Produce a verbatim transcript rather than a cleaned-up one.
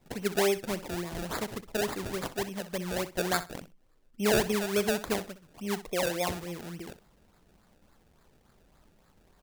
to the gold country now, and such a course as this wouldn't have been made for nothing, nor be the living proof of a few poor wandering Indians.